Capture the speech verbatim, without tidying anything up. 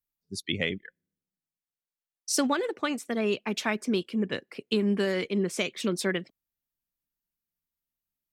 this behavior. So one of the points that I, I tried to make in the book, in the in the section on sort of